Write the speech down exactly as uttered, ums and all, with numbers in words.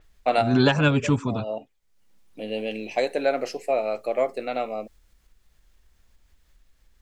فانا اللي احنا بنشوفه ده. آه، من من الحاجات اللي انا بشوفها، قررت ان انا ما